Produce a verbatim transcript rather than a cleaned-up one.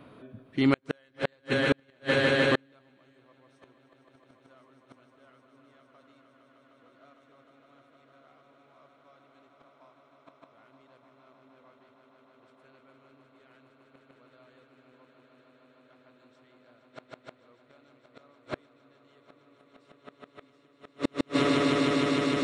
في متاع الحياة الدنيا